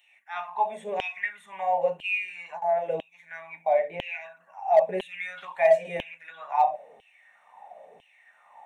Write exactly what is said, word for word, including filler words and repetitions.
आपको भी सुना, आपने भी सुना होगा कि हाँ लवकुश नाम की पार्टी है, आप, आपने सुनी हो तो कैसी है, मतलब आप